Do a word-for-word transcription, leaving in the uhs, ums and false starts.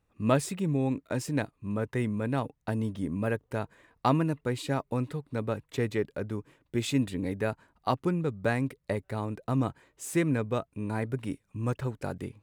ꯃꯁꯤꯒꯤ ꯃꯑꯣꯡ ꯑꯁꯤꯅ ꯃꯇꯩ ꯃꯅꯥꯎ ꯑꯅꯤꯒꯤ ꯃꯔꯛꯇ ꯑꯃꯅ ꯄꯩꯁꯥ ꯑꯣꯟꯊꯣꯛꯅꯕ ꯆꯦꯖꯦꯠ ꯑꯗꯨ ꯄꯤꯁꯤꯟꯗ꯭ꯔꯤꯉꯩꯗ ꯑꯄꯨꯟꯕ ꯕꯦꯡꯛ ꯑꯦꯀꯥꯎꯟꯠ ꯑꯃ ꯁꯦꯝꯅꯕ ꯉꯥꯏꯕꯒꯤ ꯃꯊꯧ ꯇꯥꯗꯦ꯫